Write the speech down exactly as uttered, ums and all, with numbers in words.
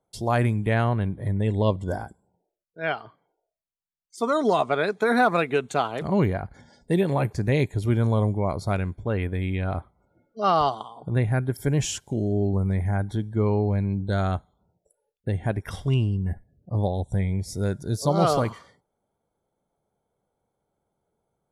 sliding down, and, and they loved that. Yeah. So they're loving it. They're having a good time. Oh, yeah. They didn't like today because we didn't let them go outside and play. They uh, oh. they had to finish school, and they had to go and uh, they had to clean, of all things. It's almost oh. like